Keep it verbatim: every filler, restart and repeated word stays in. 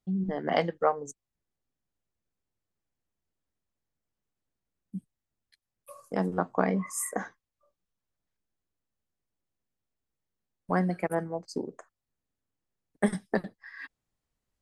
من مقالب رامز. يلا كويس. وانا كمان مبسوطة.